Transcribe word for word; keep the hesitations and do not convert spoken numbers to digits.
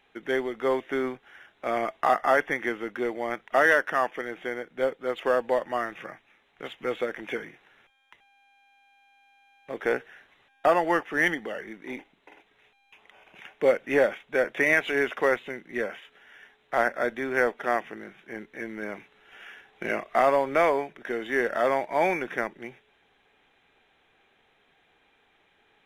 that they would go through, uh, I, I think is a good one. I got confidence in it. That, that's where I bought mine from. That's the best I can tell you. Okay. I don't work for anybody. But, yes, that, to answer his question, yes, I, I do have confidence in, in them. Now, I don't know because, yeah, I don't own the company.